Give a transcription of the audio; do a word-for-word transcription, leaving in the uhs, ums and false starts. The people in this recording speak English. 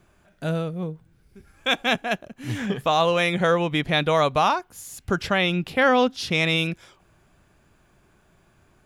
Oh. Following her will be Pandora Box, portraying Carol Channing.